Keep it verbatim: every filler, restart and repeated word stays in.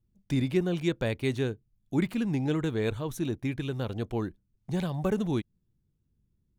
തിരികെ നൽകിയ പാക്കേജ് ഒരിക്കലും നിങ്ങളുടെ വെയർഹൗസിൽ എത്തിയിട്ടില്ലെന്ന് അറിഞ്ഞപ്പോൾ ഞാൻ അമ്പരന്നുപോയി.